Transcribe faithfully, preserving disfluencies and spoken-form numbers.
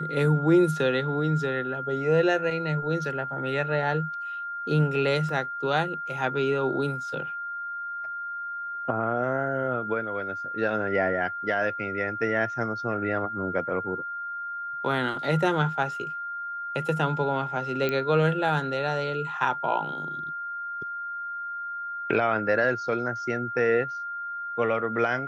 Es Windsor, es Windsor. El apellido de la reina es Windsor. La familia real inglesa actual es apellido Windsor. Ah, bueno, bueno, esa- ya, no, ya, ya, ya, definitivamente ya esa no se me olvida más nunca, te lo juro. Bueno, esta es más fácil. Esta está un poco más fácil. ¿De qué color es la bandera del Japón? La bandera del sol naciente es color blanco.